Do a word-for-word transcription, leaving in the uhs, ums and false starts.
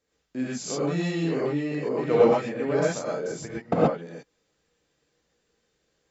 It's only only only the one in the west uh that's taking part in it.